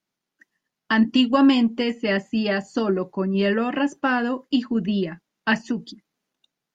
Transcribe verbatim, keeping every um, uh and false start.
Antiguamente se hacía sólo con hielo raspado y judía, "azuki".